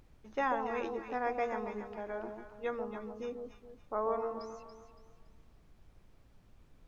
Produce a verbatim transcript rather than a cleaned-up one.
Yajyanywe igitaraganya mu bitaro byo mu mujyi wa Worms.